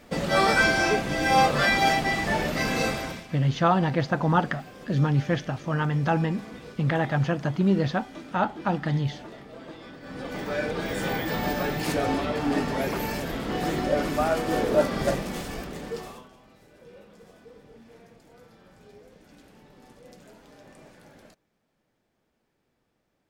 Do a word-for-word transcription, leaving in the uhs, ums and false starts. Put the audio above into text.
Per això, en aquesta comarca es manifesta fonamentalment, encara que amb certa timidesa, a Alcanyís.